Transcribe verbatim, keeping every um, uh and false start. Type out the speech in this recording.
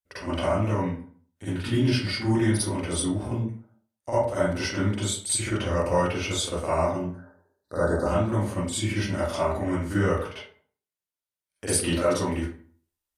unter anderem in klinischen Studien zu untersuchen, ob ein bestimmtes psychotherapeutisches Verfahren bei der Behandlung von psychischen Erkrankungen wirkt. Es geht also um die